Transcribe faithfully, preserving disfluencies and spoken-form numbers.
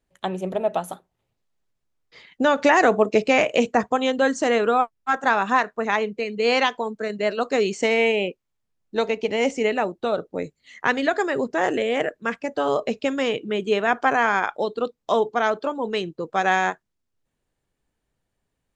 A mí siempre me pasa. No, claro, porque es que estás poniendo el cerebro a trabajar, pues a entender, a comprender lo que dice, lo que quiere decir el autor, pues. A mí lo que me gusta de leer, más que todo, es que me, me lleva para otro, o para otro momento, para